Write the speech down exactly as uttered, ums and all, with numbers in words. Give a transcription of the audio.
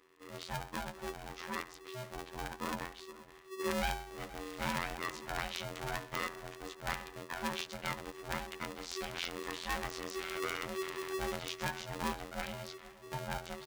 Some people trick people to immerse them. Following desperation for a bed was right, a rush to get rank and distinction for services, and with the destruction of other ways, the motive